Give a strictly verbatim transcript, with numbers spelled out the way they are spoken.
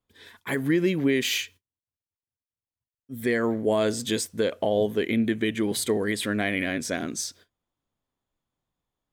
I really wish there was just the all the individual stories for ninety-nine cents.